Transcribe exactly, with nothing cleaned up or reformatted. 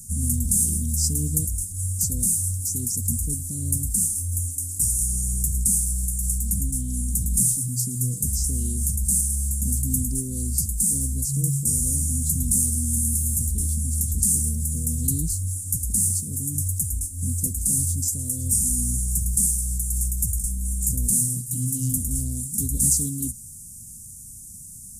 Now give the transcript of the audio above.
Now uh, you're going to save it, so it saves the config file. And uh, as you can see here, it's saved. Now what I'm going to do is drag this whole folder. I'm just going to drag mine into applications, which is the directory I use. This old one. I'm going to take Flash Installer and install that. And now uh, you're also going to need